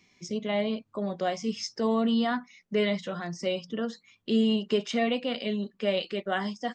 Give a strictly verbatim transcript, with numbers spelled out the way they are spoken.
y trae como toda esa historia de nuestros ancestros y qué chévere que, el, que, que todas estas